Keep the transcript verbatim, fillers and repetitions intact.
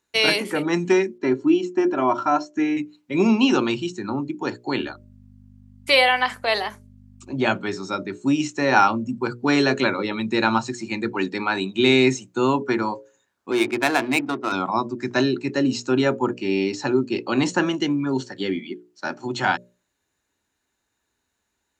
Prácticamente sí. Te fuiste, trabajaste en un nido, me dijiste, ¿no? Un tipo de escuela. Sí, era una escuela. Ya, pues, o sea, te fuiste a un tipo de escuela, claro, obviamente era más exigente por el tema de inglés y todo, pero, oye, ¿qué tal la anécdota, de verdad? ¿Tú qué tal, qué tal historia? Porque es algo que honestamente a mí me gustaría vivir. O sea, pucha,